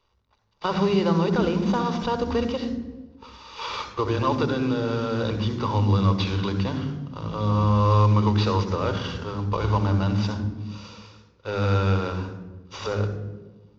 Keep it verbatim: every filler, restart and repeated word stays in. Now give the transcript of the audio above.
Maar voel je je dan nooit alleen staan als straathoekwerker? We proberen altijd in, uh, in team te handelen natuurlijk. Hè. Uh, maar ook zelfs daar, een paar van mijn mensen. Uh, ze